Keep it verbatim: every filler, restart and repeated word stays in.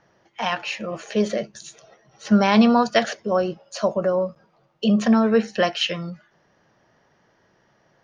actual physics. Some animals exploit total internal reflection.